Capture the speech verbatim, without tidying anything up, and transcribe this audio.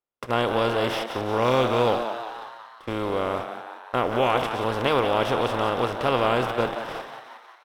Tonight was a struggle to uh, not watch, because I wasn't able to watch it, wasn't on, it wasn't televised, but